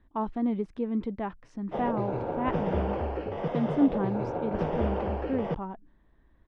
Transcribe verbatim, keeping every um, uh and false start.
Often it is given to ducks and fowl to fatten them, and sometimes it is put into the curry pot.